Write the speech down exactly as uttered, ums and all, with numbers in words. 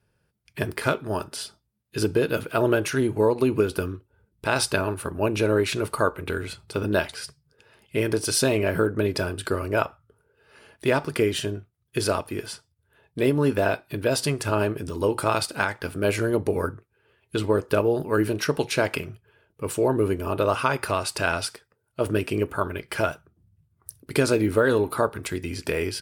And cut once is a bit of elementary worldly wisdom passed down from one generation of carpenters to the next, and it's a saying I heard many times growing up. The application is obvious, namely that investing time in the low-cost act of measuring a board is worth double or even triple checking before moving on to the high-cost task of making a permanent cut. Because I do very little carpentry these days,